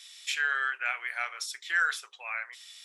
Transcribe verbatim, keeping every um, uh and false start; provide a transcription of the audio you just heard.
Sure that we have a secure supply. I mean,